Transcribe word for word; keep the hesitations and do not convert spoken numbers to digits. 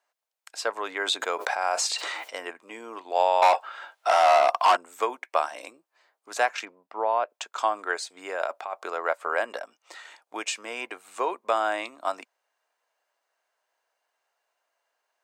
several years ago passed a new law uh, on vote buying. It was actually brought to Congress via a popular referendum, which made vote buying on the